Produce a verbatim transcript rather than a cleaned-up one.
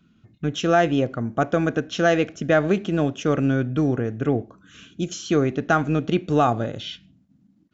Ну, человеком. Потом этот человек тебя выкинул, черную дуры, друг. И все, и ты там внутри плаваешь.